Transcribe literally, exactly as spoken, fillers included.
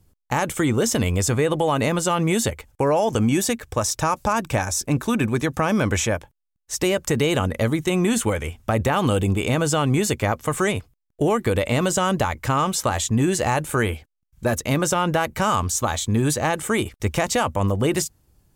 Ad-free listening is available on Amazon Music for all the music plus top podcasts included with your Prime membership. Stay up to date on everything newsworthy by downloading the Amazon Music app for free or go to amazon.com slash news ad free. That's amazon.com slash news ad free to catch up on the latest